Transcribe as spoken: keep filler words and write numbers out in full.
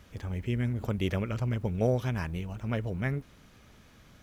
ทำไมพี่แม่งเป็นคนดีแล้วทำไมผมโง่ขนาดนี้วะทำไมผมแม่ง